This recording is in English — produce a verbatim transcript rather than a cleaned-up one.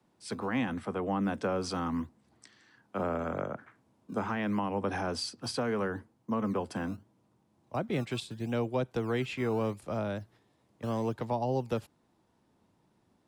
it's a grand for the one that does um, uh, the high-end model that has a cellular modem built in. Well, I'd be interested to know what the ratio of, uh, you know, look of all of the